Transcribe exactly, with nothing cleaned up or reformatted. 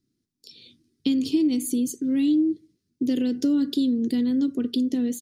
En Genesis, Reigns derrotó a Kim, ganando por quinta vez.